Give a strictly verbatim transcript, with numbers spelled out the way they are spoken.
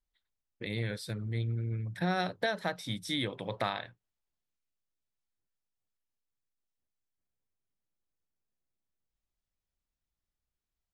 没有生命，它那它体积有多大呀？